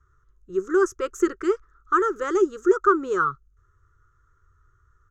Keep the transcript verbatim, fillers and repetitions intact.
இவ்ளோ ஸ்பெக்ஸ் இருக்கு, ஆனா விலை இவ்ளோ கம்மியா?